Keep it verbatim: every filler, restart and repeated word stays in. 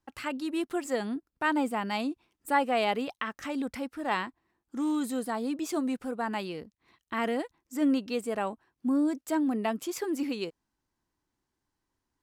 थागिबिफोरजों बानायजानाय जायगायारि आखाइ लुथायफोरा रुजुजायै बिसम्बिफोर बानायो आरो जोंनि गेजेराव मोजां मोन्दांथि सोमजिहोयो।